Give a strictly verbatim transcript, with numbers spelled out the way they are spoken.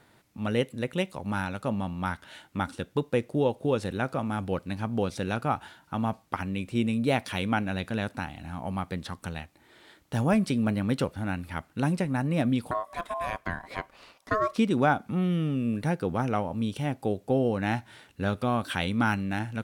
เมล็ดเล็กๆออกมาแล้วก็มาหมักหมักเสร็จปุ๊บไปคั่วคั่วเสร็จแล้วก็มาบดนะครับบดเสร็จแล้วก็เอามาปั่นอีกทีนึงแยกไขมันอะไรก็แล้วแต่นะครับออกมาเป็นช็อกโกแลตแต่ว่าจริงๆมันยังไม่จบเท่านั้นครับหลังจากนั้นเนี่ยมีคนพัฒนามาครับคิดถึงว่าอืมถ้าเกิดว่าเรามีแค่โกโก้นะแล้วก็ไขมันนะ